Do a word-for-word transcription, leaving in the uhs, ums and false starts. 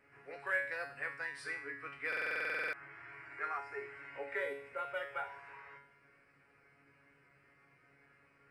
Won't crank up and everything seems to be put together. Till I see. Okay, stop back by.